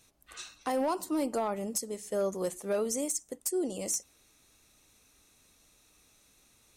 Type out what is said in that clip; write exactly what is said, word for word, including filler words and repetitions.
I want my garden to be filled with roses, petunias,